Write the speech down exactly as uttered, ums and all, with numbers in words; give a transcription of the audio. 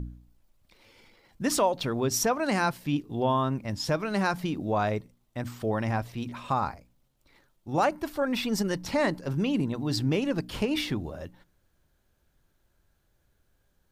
This altar was seven and a half feet long and seven and a half feet wide and four and a half feet high. Like the furnishings in the tent of meeting, it was made of acacia wood.